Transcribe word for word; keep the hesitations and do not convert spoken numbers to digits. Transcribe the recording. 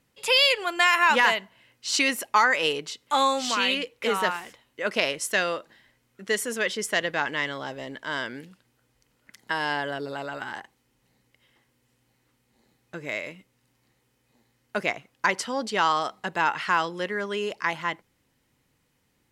eighteen when that happened. Yeah, she was our age. Oh my she God. Is a, okay, so this is what she said about nine eleven. Um, uh, la, la, la, la, la. Okay. Okay, I told y'all about how literally I had